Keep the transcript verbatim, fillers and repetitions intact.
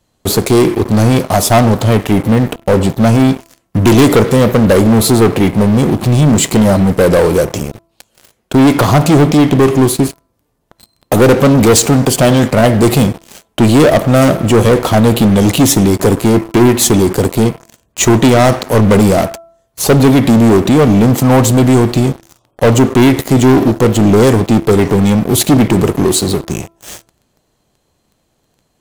हो सके उतना ही आसान होता है ट्रीटमेंट, और जितना ही डिले करते हैं अपन डायग्नोसिस और ट्रीटमेंट में उतनी ही मुश्किलें हमें पैदा हो जाती हैं। तो ये कहाँ की होती है ट्यूबरकुलोसिस? अगर अपन गैस्ट्रोइंटेस्टाइनल ट्रैक्ट देखें तो ये अपना जो है खाने की नलकी से लेकर के पेट से लेकर के छोटी आंत और बड़ी आंत सब जगह टीबी होती है, और लिम्फ नोड्स में भी होती है, और जो पेट के जो ऊपर जो लेयर होती है पेरिटोनियम उसकी भी ट्यूबरकुलोसिस होती है।